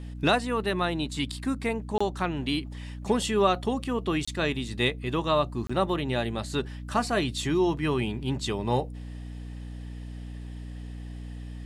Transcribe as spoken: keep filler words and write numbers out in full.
ラジオで毎日聞く健康管理。今週は東京都医師会理事で江戸川区船堀にあります葛西中央病院院長の